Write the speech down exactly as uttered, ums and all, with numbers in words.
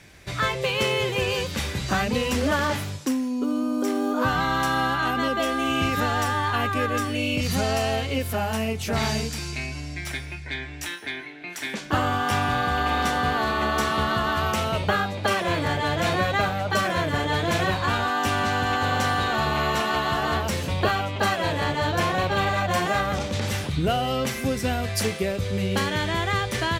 I believe I'm in love. Ooh, ah, I'm a believer. I couldn't leave her if I tried. Love was out to get me.